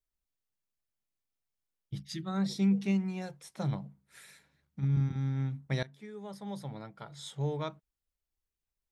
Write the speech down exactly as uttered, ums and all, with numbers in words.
一番真剣にやってたの。うーん、まあ野球はそもそもなんか、小学